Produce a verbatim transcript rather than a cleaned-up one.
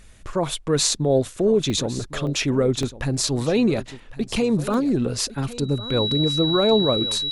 Prosperous small forges on the country roads of Pennsylvania became valueless after the building of the railroads.